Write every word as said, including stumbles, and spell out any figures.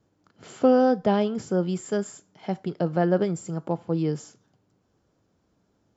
fur dyeing services have been available in Singapore for years